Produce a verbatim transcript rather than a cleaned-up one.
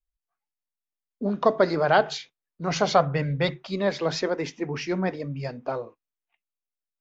Un cop alliberats, no se sap ben bé quina és la seva distribució mediambiental.